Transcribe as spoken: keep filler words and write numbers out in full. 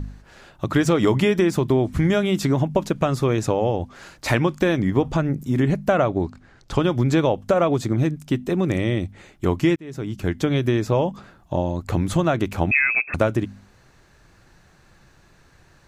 그래서 여기에 대해서도 분명히 지금 헌법재판소에서 잘못된 위법한 일을 했다라고 전혀 문제가 없다라고 지금 했기 때문에 여기에 대해서 이 결정에 대해서 어, 겸손하게 겸 받아들이